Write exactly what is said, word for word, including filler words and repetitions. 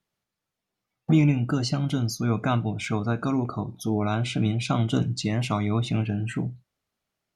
命令各乡镇所有干部守在各路口阻拦市民上镇减少游行人数